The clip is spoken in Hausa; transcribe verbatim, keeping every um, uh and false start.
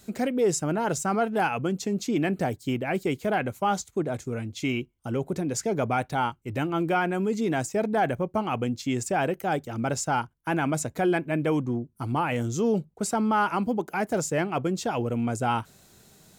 An karɓe sana'ar samar da abincin ci nan take da ake kira da fast food a turance a lokutan da suka gabata. Idan an ga namiji na sayar da dafaffen abinci sai a rika kyamarsa ana masa kallon ɗan daudu, amma a yanzu kusan ma an fi buƙatar sayan abinci a wurin maza.